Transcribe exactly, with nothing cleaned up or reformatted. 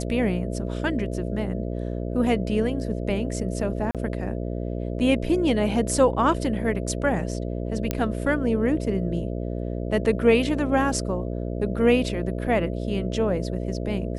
experience of hundreds of men who had dealings with banks in South Africa, the opinion I had so often heard expressed has become firmly rooted in me, that the greater the rascal, the greater the credit he enjoys with his banks.